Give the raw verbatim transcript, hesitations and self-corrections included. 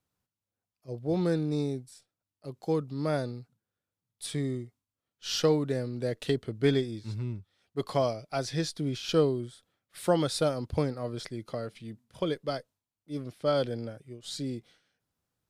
a woman needs a good man to show them their capabilities. Mm-hmm. Because as history shows, from a certain point, obviously, because if you pull it back even further than that, you'll see